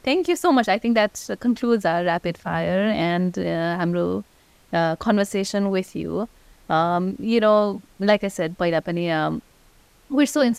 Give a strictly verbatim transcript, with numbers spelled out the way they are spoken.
Thank you so much. I think that concludes our rapid fire and हाम्रो uh, conversation with you. Um, you know, like I said, पहिला पनि um, we're so inspired.